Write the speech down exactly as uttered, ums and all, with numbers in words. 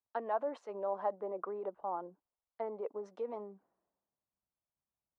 Another signal had been agreed upon, and it was given.